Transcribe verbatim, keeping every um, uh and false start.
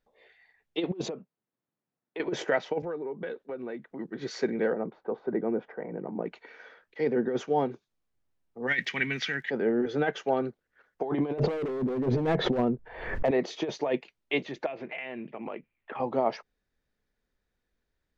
It was a it was stressful for a little bit when, like, we were just sitting there and I'm still sitting on this train and I'm like, "Okay, there goes one. All right, twenty minutes later, okay, there's the next one. forty minutes later, there goes the next one." And it's just like, it just doesn't end. I'm like, "Oh gosh."